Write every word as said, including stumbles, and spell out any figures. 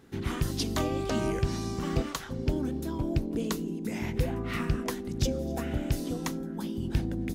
How'd you get here? I wanna know, baby. How did you find your way?